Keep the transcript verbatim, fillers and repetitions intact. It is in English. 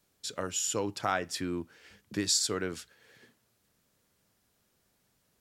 are so tied to this sort of